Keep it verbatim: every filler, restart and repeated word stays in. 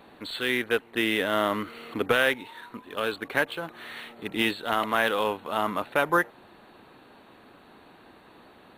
You can see that the um, the bag is the catcher. It is uh, made of um, a fabric.